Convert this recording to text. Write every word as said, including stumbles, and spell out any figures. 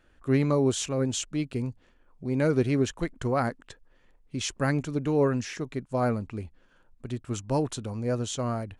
Grimo was slow in speaking. We know that he was quick to act. He sprang to the door and shook it violently, but it was bolted on the other side.